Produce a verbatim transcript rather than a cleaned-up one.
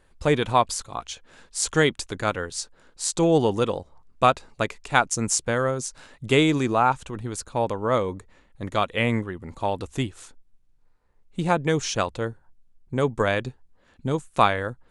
played at hopscotch, scraped the gutters, stole a little, but, like cats and sparrows, gaily laughed when he was called a rogue, and got angry when called a thief. He had no shelter, no bread, no fire,